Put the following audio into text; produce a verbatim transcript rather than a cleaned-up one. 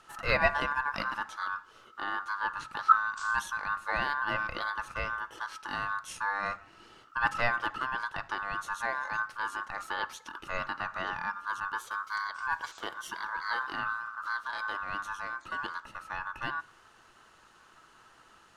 wir werden eben noch Inhalt haben, äh, die wir besprechen müssen und vor allem eben das Geld gekriegt ähm, zu Amateur und der Premier League ab der neuen Saison und wir sind auch selbst gerade dabei, irgendwie so ein bisschen die Möglichkeiten zu eruieren, ähm, wie wir in der neuen Saison Premier League erfahren können.